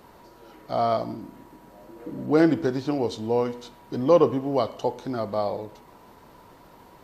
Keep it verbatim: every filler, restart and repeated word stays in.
Um, when the petition was launched, a lot of people were talking about